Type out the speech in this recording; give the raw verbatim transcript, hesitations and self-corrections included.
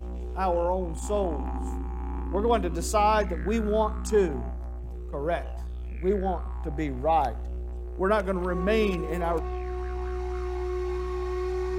our own souls. We're going to decide that we want to correct. We want to be right. We're not going to remain in our